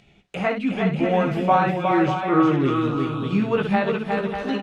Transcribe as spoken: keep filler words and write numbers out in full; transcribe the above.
Had you been born five years early, you would have had a complete